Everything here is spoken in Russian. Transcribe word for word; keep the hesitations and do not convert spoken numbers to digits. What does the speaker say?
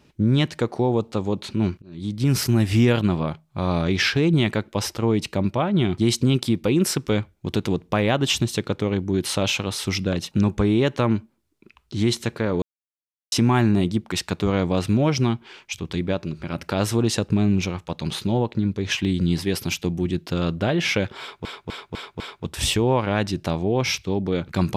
Нет какого-то вот, ну, единственно верного э, решения, как построить компанию. Есть некие принципы, вот эта вот порядочность, о которой будет Саша рассуждать, но при этом есть такая вот максимальная гибкость, которая возможна, что вот ребята, например, отказывались от менеджеров, потом снова к ним пришли, неизвестно, что будет дальше. Вот, вот, вот все ради того, чтобы компания